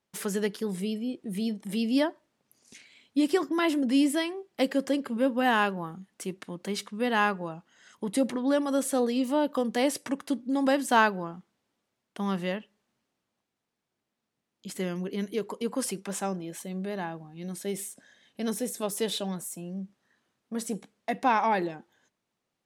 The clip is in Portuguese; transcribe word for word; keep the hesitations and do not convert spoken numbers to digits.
fazer daquilo vídeo, vídeo. E aquilo que mais me dizem é que eu tenho que beber água. Tipo, tens que beber água. O teu problema da saliva acontece porque tu não bebes água. Estão a ver? Isto é mesmo... eu, eu, eu consigo passar um dia sem beber água. Eu não sei se, eu não sei se vocês são assim. Mas tipo, epá, olha...